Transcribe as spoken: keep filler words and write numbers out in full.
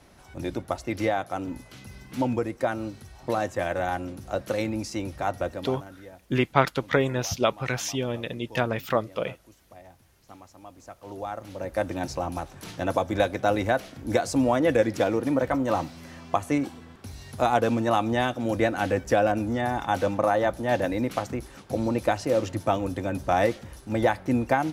Untuk itu pasti dia akan memberikan pelajaran, uh, training singkat bagaimana dia. Li partoprenas la operaciojn en italaj frontoj. Supaya sama-sama bisa keluar mereka dengan selamat. Dan apabila kita lihat, nggak semuanya dari jalur ini mereka menyelam. Pasti uh, ada menyelamnya, kemudian ada jalannya, ada merayapnya, dan ini pasti komunikasi harus dibangun dengan baik, meyakinkan